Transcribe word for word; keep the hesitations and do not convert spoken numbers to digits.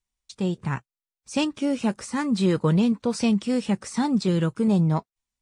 していた。せんきゅうひゃくさんじゅうごねんとせんきゅうひゃくさんじゅうろくねんの